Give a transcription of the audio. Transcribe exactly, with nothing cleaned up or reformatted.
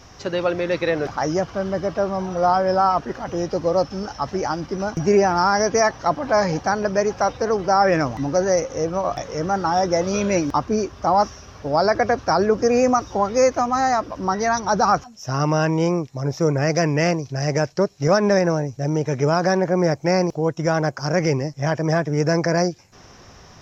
දේවල් මේ වෙලේ කරන්නේ. අයියප්පන් එකට මම මුලා වෙලා අපි කටයුතු කරොත් අපි අන්තිම ඉදිරි අනාගතයක් අපට හිතන්න බැරි තත්ත්වයට උදා වෙනවා. මොකද එම එම ණය ගැනීමෙන් අපි තවත් වලකට තල්ලු කිරීමක් වගේ තමයි මගේ නම් අදහස්. සාමාන්‍යයෙන් මිනිස්සු ණය ගන්න නැහනේ. ණය ගත්තොත් ගෙවන්න වෙනවනේ. දැන් මේක ගෙවා ගන්න ක්‍රමයක් නැහනේ. කෝටි ගාණක් අරගෙන එහාට මෙහාට වියදම් කරයි